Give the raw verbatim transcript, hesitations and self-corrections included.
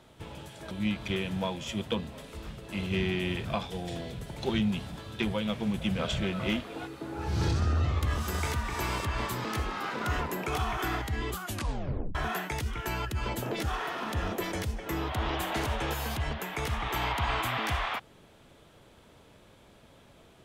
Kui ke mau siotonu I he aho koini te wainga komiti me asu N A.